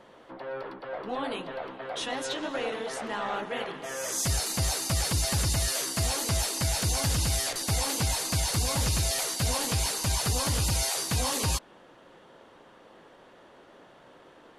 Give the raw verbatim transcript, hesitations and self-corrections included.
Warning, transgenerators now are ready.